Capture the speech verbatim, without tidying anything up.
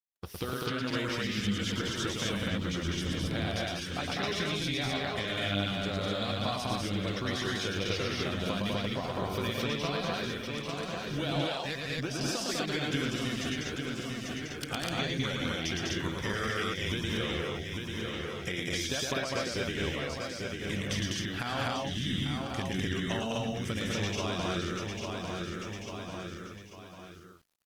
The third generation user scripts of family members in the past. I chose an easy out and uh, not possibly doing much research as I should have done finding proper financial advisors. Well, this is something I'm going to do in the future. I am getting ready to prepare a video, a step-by-step video into how you can do your own financial advisor.